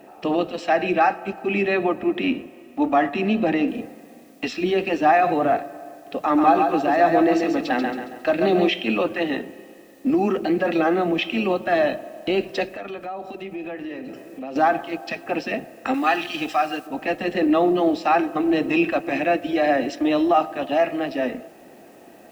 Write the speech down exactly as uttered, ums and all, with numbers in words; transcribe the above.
तो वो तो सारी रात भी खुली रहे वो टूटी, वो बाल्टी नहीं भरेगी, इसलिए कि जाया हो रहा है। तो अमाल को जाया होने से बचाना, करने मुश्किल होते हैं, नूर अंदर लाना मुश्किल होता है। एक चक्कर लगाओ खुद ही बिगड़ जाएगा। बाजार के एक चक्कर से अमाल की हिफाजत, वो कहते थे नौ नौ साल हमने दिल का पहरा दिया है, इसमें अल्लाह का गैर न जाए।